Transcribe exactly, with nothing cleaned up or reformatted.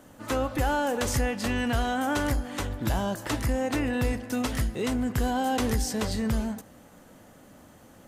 तो प्यार सजना लाख कर ले तू इनकार सजना।